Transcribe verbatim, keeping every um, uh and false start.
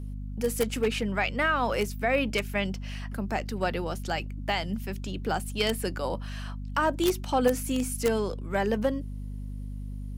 the situation right now is very different compared to what it was like then, fifty plus years ago. Are these policies still relevant?